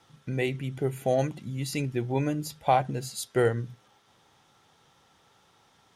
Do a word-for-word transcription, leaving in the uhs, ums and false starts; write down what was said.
may be performed using the woman's partner's sperm.